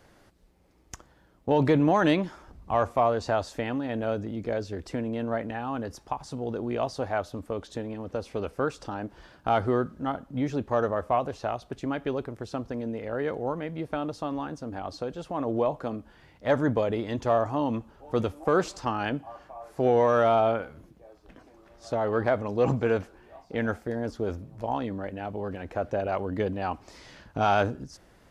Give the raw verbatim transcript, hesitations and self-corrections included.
Well, good morning, Our Father's House family. I know that you guys are tuning in right now, and it's possible that we also have some folks tuning in with us for the first time uh, who are not usually part of Our Father's House, but you might be looking for something in the area, or maybe you found us online somehow. So I just want to welcome everybody into our home for the first time for, uh, sorry, we're having a little bit of interference with volume right now, but we're going to cut that out. We're good now. Uh,